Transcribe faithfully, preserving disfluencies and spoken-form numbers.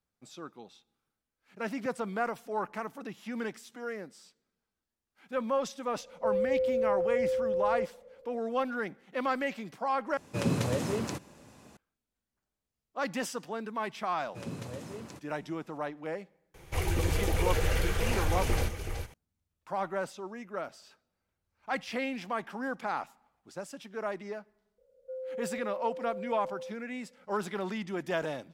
in circles. And I think that's a metaphor kind of for the human experience. That most of us are making our way through life, but we're wondering, am I making progress? I disciplined my child. Did I do it the right way? Is he going to grow up to hate me or love me? Progress or regress? I changed my career path. Was that such a good idea? Is it going to open up new opportunities, or is it going to lead to a dead end?